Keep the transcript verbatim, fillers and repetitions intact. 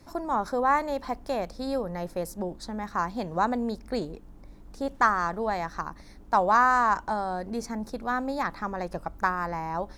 คุณหมอคือว่าในแพ็กเกจที่อยู่ใน Facebook ใช่ไหมคะเห็นว่ามันมีกรีดที่ตาด้วยอะค่ะแต่ว่าเอ่อดิฉันคิดว่าไม่อยากทำอะไรเกี่ยวกับตาแล้ว